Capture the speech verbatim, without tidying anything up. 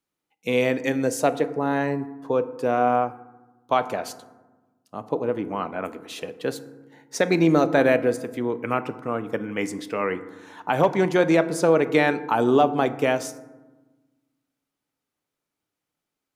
And in the subject line, put uh, podcast. I'll put whatever you want. I don't give a shit. Just send me an email at that address. If you're an entrepreneur, you got an amazing story. I hope you enjoyed the episode. Again, I love my guests.